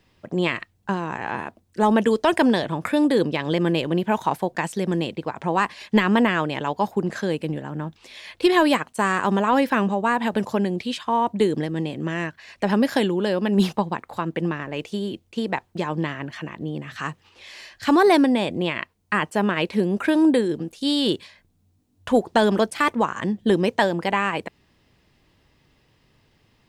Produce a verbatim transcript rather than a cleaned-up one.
เนี่ยเอ่อเรามาดูต้นกำเนิดของเครื่องดื่มอย่างเลมอนเนดวันนี้เราขอโฟกัสเลมอนเนดดีกว่าเพราะว่าน้ำมะนาวเนี่ยเราก็คุ้นเคยกันอยู่แล้วเนาะที่แพลอยากจะเอามาเล่าให้ฟังเพราะว่าแพลเป็นคนนึงที่ชอบดื่มเลมอนเนดมากแต่แพลไม่เคยรู้เลยว่ามันมีประวัติความเป็นมาอะไรที่ที่แบบยาวนานขนาดนี้นะคะคำว่าเลมอนเนดเนี่ยอาจจะหมายถึงเครื่องดื่มที่ถูกเติมรสชาติหวานหรือไม่เติมก็ได้